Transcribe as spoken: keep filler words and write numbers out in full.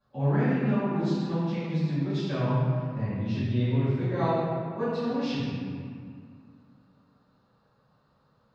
already know which tone changes to which tone, then you should be able to figure out what tone it should be.